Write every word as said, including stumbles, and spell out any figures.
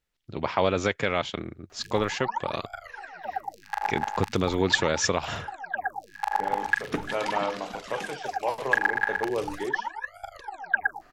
وبحاول اذاكر عشان سكولرشيب. كنت مشغول شويه الصراحه. يعني انت ما ما فكرتش تتمرن ان انت جوه الجيش؟